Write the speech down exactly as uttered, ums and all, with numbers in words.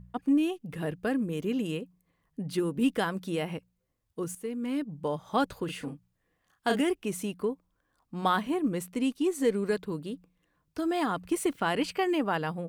अपने घर पर मेरे लिए जो भी काम किया है उससे मैं बहुत खुश हूँ। अगर किसी को माहिर मिस्त्री की ज़रूरत होगी तो मैं आपकी सिफ़ारिश करने वाला हूँ।